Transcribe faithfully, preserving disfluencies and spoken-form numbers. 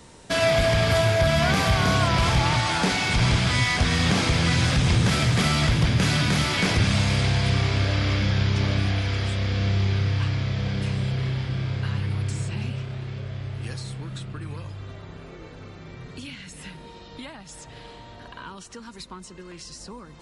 Still have responsibilities to Sword.